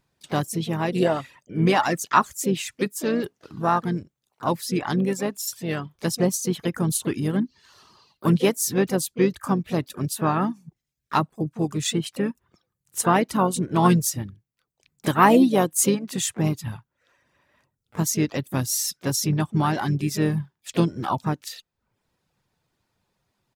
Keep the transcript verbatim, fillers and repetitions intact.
Staatssicherheit. Ja. Mehr als achtzig Spitzel waren auf sie angesetzt. Ja. Das lässt sich rekonstruieren. Und jetzt wird das Bild komplett. Und zwar, apropos Geschichte, zweitausendneunzehn, drei Jahrzehnte später, passiert etwas, das sie nochmal an diese Stunden auch hat